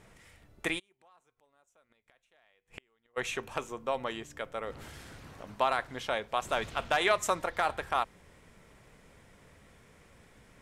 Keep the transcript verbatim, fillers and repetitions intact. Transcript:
Три базы полноценные качает. И у него еще база дома есть, которую там, барак мешает поставить. Отдает центр карты Хард.